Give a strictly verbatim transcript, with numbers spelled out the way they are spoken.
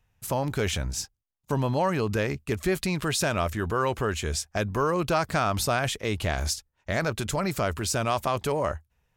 foam cushions. For Memorial Day, get fifteen percent off your Burrow purchase at burrow dot com slash A C A S T and up to twenty-five percent off outdoor.